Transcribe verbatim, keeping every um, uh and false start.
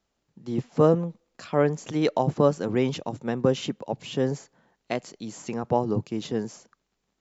the firm currently offers a range of membership options at its Singapore locations